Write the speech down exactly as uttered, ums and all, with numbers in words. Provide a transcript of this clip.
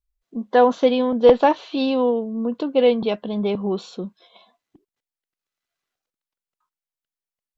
Então seria um desafio muito grande aprender russo.